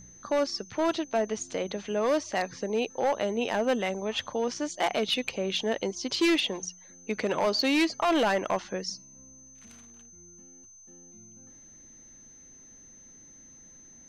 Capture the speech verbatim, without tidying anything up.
course supported by the state of Lower Saxony or any other language courses at educational institutions. You can also use online offers.